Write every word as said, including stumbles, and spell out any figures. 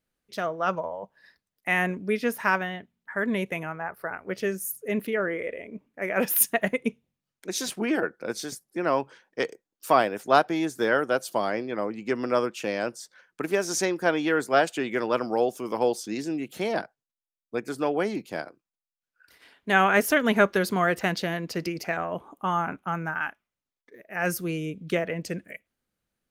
level, and we just haven't heard anything on that front, which is infuriating, I gotta say. It's just weird. It's just, you know, it, fine. If Lappy is there, that's fine. You know, you give him another chance. But if he has the same kind of year as last year, you're going to let him roll through the whole season? You can't. Like, there's no way you can. No, I certainly hope there's more attention to detail on on that as we get into